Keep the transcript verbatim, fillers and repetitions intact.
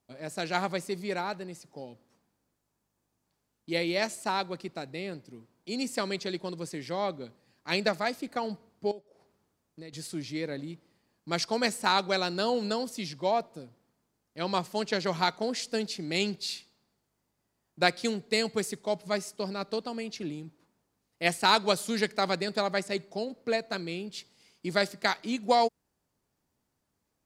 essa jarra vai ser virada nesse copo. E aí essa água que está dentro, inicialmente ali quando você joga, ainda vai ficar um pouco, né, de sujeira ali, mas como essa água ela não, não se esgota, é uma fonte a jorrar constantemente, daqui a um tempo esse copo vai se tornar totalmente limpo. Essa água suja que estava dentro, ela vai sair completamente e vai ficar igual